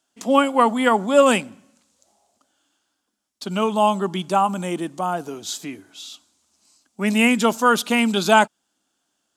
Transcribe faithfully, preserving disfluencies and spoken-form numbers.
point where we are willing to no longer be dominated by those fears. When the angel first came to Zechariah,